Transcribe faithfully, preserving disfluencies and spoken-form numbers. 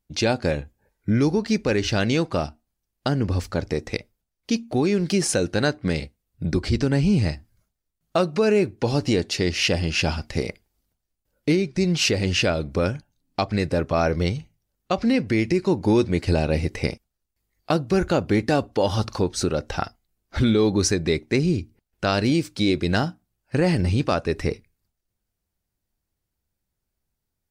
जाकर लोगों की परेशानियों का अनुभव करते थे कि कोई उनकी सल्तनत में दुखी तो नहीं है। अकबर एक बहुत ही अच्छे शहंशाह थे। एक दिन शहंशाह अकबर अपने दरबार में अपने बेटे को गोद में खिला रहे थे। अकबर का बेटा बहुत खूबसूरत था। लोग उसे देखते ही तारीफ किए बिना रह नहीं पाते थे।